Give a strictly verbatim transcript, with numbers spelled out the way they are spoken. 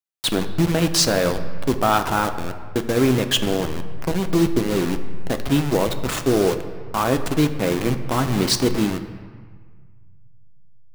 who made sail for Bar Harbor the very next morning probably believed that he was a fraud hired for the occasion by Mister E.